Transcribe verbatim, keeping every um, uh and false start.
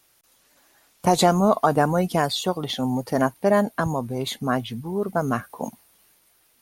تجمع آدمایی که از شغلشون متنفرن اما بهش مجبور و محکوم